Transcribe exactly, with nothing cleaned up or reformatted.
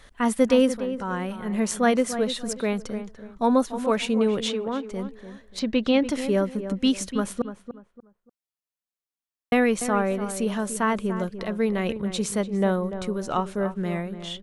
As the days went by, and her slightest wish was granted, almost before she knew what she wanted, she began to feel that the beast must look very sorry to see how sad he looked every night when she said no to his offer of marriage.